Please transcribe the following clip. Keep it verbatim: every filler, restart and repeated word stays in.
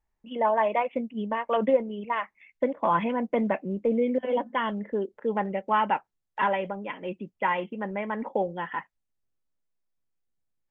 ดีแล้วรายได้ฉันดีมากแล้วเดือนนี้ล่ะฉันขอให้มันเป็นแบบนี้ไปเรื่อยๆละกันคือคือมันเรียกว่าแบบอะไรบางอย่างในจิตใจที่มันไม่มั่นคงอะค่ะ